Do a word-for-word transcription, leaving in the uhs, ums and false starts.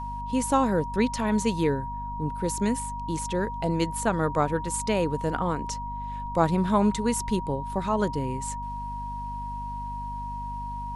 He saw her three times a year, when Christmas, Easter, and midsummer brought her to stay with an aunt, brought him home to his people for holidays.